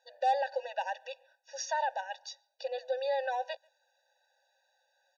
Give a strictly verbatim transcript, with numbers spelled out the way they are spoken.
Bella come Barbie fu Sarah Bartsch, che nel duemilanove